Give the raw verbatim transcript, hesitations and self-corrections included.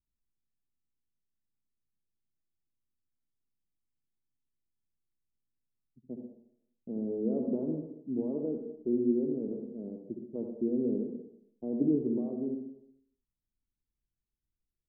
Ee, ya ben bu arada şey yiyemiyorum. E, Six Flags yiyemiyorum. Yani biliyorsun bazı